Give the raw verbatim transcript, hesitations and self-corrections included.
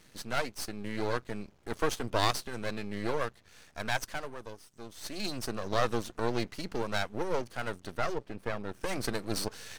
nights in New York, and first in Boston and then in New York, and that's kind of where those those scenes and a lot of those early people in that world kind of developed and found their things. And it was